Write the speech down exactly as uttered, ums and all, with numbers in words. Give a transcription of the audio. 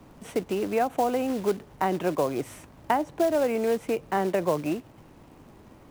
City, we are following good andragogies. As per our university andragogy,